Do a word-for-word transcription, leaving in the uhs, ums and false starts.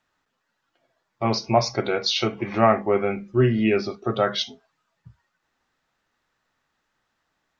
Most muscadets should be drunk within three years of production.